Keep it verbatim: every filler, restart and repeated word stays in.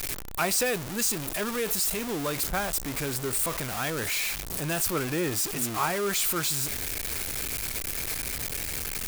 I said, listen, everybody at this table likes Pats because they're fucking Irish. And that's what it is. It's mm. Irish versus...